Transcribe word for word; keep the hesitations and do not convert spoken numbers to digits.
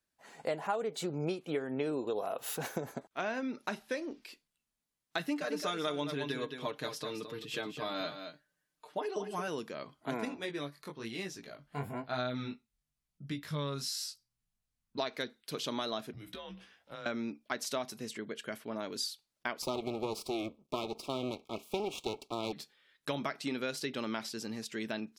And how did you meet your new love? um, I think, I think I, I decided I wanted, I wanted to do a, do a podcast, podcast on the British, British Empire, Empire quite a quite while ago. Mm. I think maybe like a couple of years ago. Mm-hmm. Um, because, like I touched on, my life had moved on. Um, I'd started the history of witchcraft when I was outside of university. By the time I finished it, I'd gone back to university, done a master's in history, then